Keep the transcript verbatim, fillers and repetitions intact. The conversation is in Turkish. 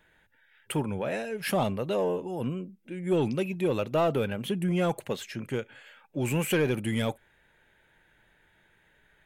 turnuvaya. Şu anda da onun yolunda gidiyorlar. Daha da önemlisi Dünya Kupası. Çünkü uzun süredir Dünya